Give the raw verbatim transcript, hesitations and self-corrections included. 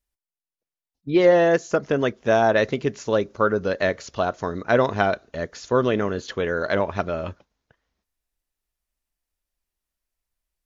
Yeah, something like that. I think it's like part of the X platform. I don't have X, formerly known as Twitter. I don't have a